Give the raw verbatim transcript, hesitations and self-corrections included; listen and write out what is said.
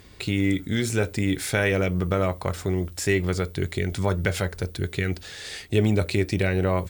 ki üzleti feljelebbe bele akar fogni cégvezetőként, vagy befektetőként, ugye mind a két irányra